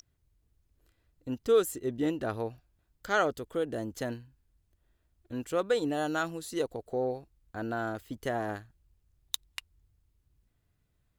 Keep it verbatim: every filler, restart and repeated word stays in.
Ntoosi ebien da hɔ. Carrot kor da nkyɛn. Ntorɔba nyinaa n'ahosu yɛ kɔkɔɔ anaa fitaa.